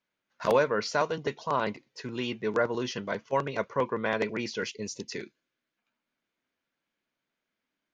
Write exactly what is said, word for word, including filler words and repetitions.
However, Southern declined to lead the revolution by forming a programmatic research institute.